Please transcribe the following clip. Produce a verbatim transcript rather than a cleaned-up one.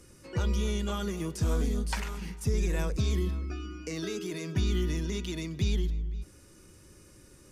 I'm getting all in your tongue. Take it out, eat it, and lick it and beat it, and lick it and beat it.